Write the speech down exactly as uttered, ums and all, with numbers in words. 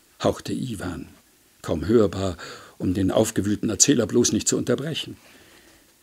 hauchte Iwan, kaum hörbar, um den aufgewühlten Erzähler bloß nicht zu unterbrechen.